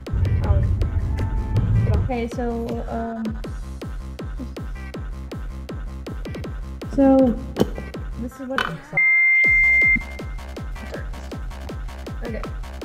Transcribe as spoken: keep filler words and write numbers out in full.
Okay, so um, so this is what it looks like. Okay.